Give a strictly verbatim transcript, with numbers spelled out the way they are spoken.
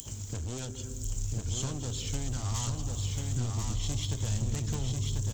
Da wird besonders schöne Art, besonders schöne Art, Geschichte der Entdeckung,